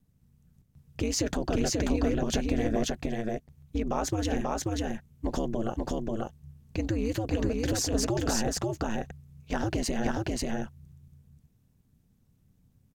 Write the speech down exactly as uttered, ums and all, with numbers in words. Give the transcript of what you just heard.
कैसे ठोकर लगते ही वे लौचक के रह गए लौचक के रह गए ये बास बाजा है बास बाजा है मुखौफ बोला मुखौफ बोला किंतु ये तो किंतु ये तो स्कोप का है स्कोप का है यहाँ कैसे आया यहाँ कैसे आया